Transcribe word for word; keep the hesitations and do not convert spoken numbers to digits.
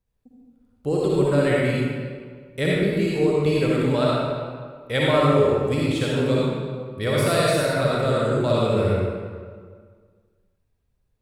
పోతుకొండారెడ్డి, MPDO T Ravikumar, MRO వి షణ్ముగం, వ్యవసాయ శాఖ అధికారులు పాల్గొన్నారు.